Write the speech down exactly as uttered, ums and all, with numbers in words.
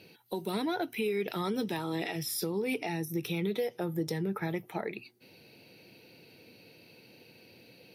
Obama appeared on the ballot as solely as the candidate of the Democratic Party.